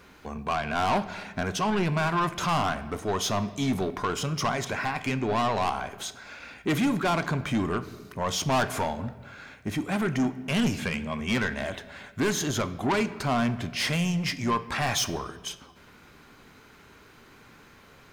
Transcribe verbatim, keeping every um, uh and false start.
one by now, and it's only a matter of time before some evil person tries to hack into our lives. If you've got a computer or a smartphone, if you ever do anything on the internet, this is a great time to change your passwords